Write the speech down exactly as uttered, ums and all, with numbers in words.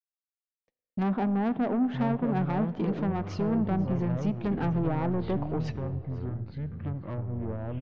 Nach erneuter Umschaltung erreicht die Information dann die sensiblen Areale der Großhirnrinde.